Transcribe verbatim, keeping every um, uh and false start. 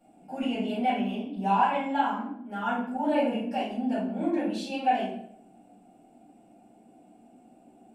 கூறியது என்னவெனில், யாரெல்லாம் நான் கூறவிருக்க இந்த மூன்று விஷயங்களை